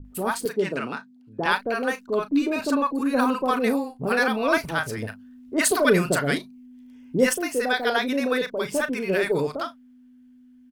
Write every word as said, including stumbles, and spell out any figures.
स्वास्थ्य केन्द्रमा डाक्टरलाई कति बेरसम्म कुरिरहनु पर्ने हो भनेर मलाई थाहा छैन। यस्तो पनि हुन्छ कहीँ? यस्तै सेवाका लागि नै मैले पैसा तिरिरहेको हो त?